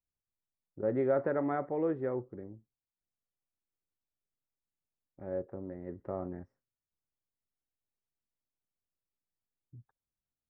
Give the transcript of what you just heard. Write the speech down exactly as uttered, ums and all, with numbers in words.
Zé de Gato era mais apologia ao crime. É, também, ele tá nessa.